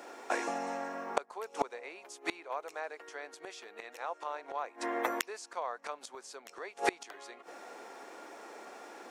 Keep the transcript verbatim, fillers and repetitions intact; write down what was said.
Equipped with an eight-speed automatic transmission in Alpine White, this car comes with some great features including